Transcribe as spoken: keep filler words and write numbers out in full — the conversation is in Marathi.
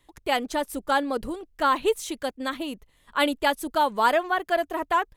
त्यांच्या चुकांमधून काहीच शिकत नाहीत आणि त्या चुका वारंवार करत राहतात.